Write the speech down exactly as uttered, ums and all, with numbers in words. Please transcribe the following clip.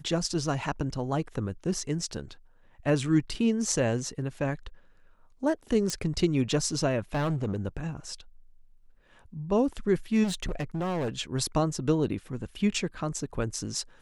just as I happen to like them at this instant. As routine says, in effect, let things continue just as I have found them in the past. Both refuse to acknowledge responsibility for the future consequences